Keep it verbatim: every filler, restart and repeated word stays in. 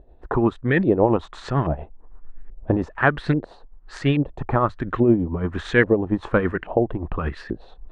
caused many an honest sigh, and his absence seemed to cast a gloom over several of his favourite halting places.